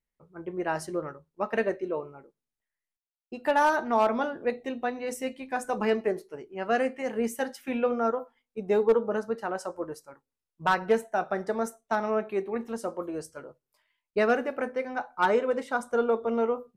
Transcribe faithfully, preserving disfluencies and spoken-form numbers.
అంటే మీ రాశిలో ఉన్నాడు, వక్రగతిలో ఉన్నాడు. ఇక్కడ నార్మల్ వ్యక్తులు పనిచేసేకి కాస్త భయం పెంచుతుంది. ఎవరైతే రీసెర్చ్ ఫీల్డ్ లో ఉన్నారో ఈ దేవగురు బృహస్పతి చాలా సపోర్ట్ ఇస్తాడు. భాగ్యస్థ పంచమ స్థానంలో కేతు కూడా చాలా సపోర్ట్ చేస్తాడు. ఎవరైతే ప్రత్యేకంగా ఆయుర్వేద శాస్త్రాల్లో ఉన్నారో